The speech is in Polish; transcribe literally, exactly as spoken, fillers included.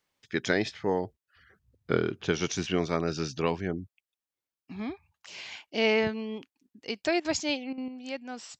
bezpieczeństwo, te rzeczy związane ze zdrowiem? Mhm. Ym, y, To jest właśnie mm, jedno z